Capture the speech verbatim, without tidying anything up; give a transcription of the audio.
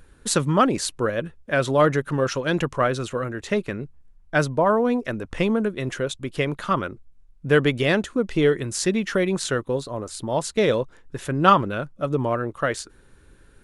use of money spread as larger commercial enterprises were undertaken. As borrowing and the payment of interest became common, there began to appear in city trading circles on a small scale the phenomena of the modern crisis.